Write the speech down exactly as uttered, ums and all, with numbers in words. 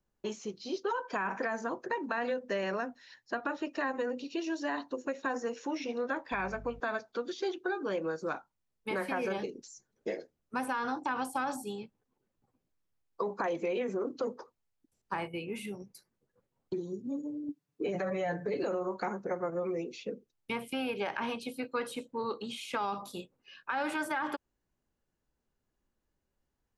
e se deslocar, atrasar o trabalho dela, só para ficar vendo o que, que José Arthur foi fazer fugindo da casa, quando estava tudo cheio de problemas lá, Minha na filha, casa deles. É. Mas ela não estava sozinha. O pai veio junto? O pai veio junto. E ainda vieram brigando no carro, provavelmente. Minha filha, a gente ficou, tipo, em choque. Aí o José Arthur